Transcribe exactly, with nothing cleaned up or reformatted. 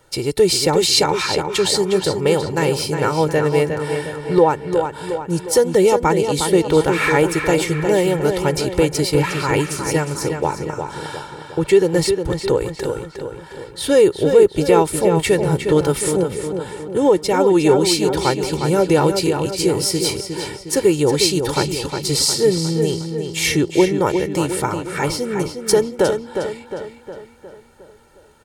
姐姐对小小孩就是那种没有耐心，然后在那边乱的。你真的要把你一岁多的孩子带去那样的团体被这些孩子这样子玩吗？我觉得那是不对的。所以我会比较奉劝很多的父母，如果加入游戏团体，你要了解一件事情，这个游戏团体只是你取温暖的地方，还是你真的